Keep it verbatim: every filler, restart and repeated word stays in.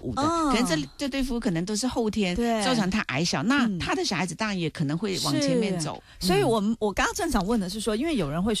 的，哦、可能这这对夫妇可能都是后天造成他矮小，那他的小孩子当然也可能会往前面走。所以我们我刚刚正想问的是说，因为有人会